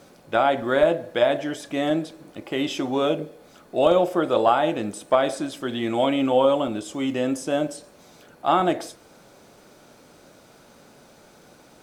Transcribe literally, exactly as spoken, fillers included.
dyed red, badger skins, acacia wood, oil for the light, and spices for the anointing oil and the sweet incense, onyx